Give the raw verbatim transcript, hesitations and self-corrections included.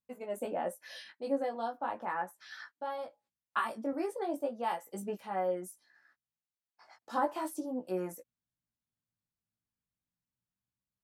is going to say yes because I love podcasts. But I, the reason I say yes is because podcasting is